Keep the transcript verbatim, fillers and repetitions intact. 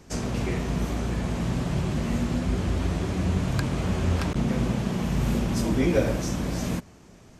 So big guys.